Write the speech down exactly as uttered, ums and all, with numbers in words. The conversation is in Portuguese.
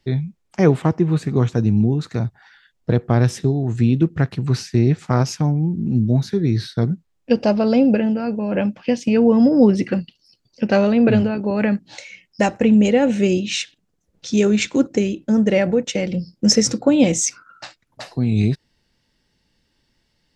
É, o fato de você gostar de música prepara seu ouvido para que você faça um, um bom serviço, sabe? Eu tava lembrando agora, porque assim, eu amo música. Eu tava lembrando Hum. agora da primeira vez que eu escutei Andrea Bocelli. Não sei se tu conhece. Conheço.